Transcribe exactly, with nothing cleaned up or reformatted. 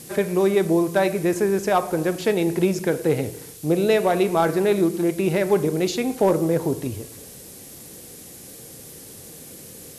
फिर लो ये बोलता है कि जैसे जैसे आप कंजम्पशन इंक्रीज करते हैं मिलने वाली मार्जिनल यूटिलिटी है वो डिमिनिशिंग फॉर्म में होती है।